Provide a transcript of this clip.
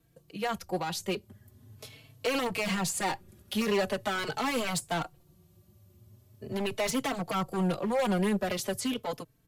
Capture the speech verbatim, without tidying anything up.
jatkuvasti. Elonkehässä kirjoitetaan aiheesta, nimittäin sitä mukaan, kun luonnon ympäristöt silpoutuvat